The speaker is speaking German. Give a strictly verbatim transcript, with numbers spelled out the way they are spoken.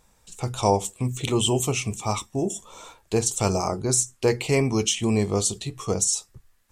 verkauften philosophischen Fachbuch des Verlages der Cambridge University Press.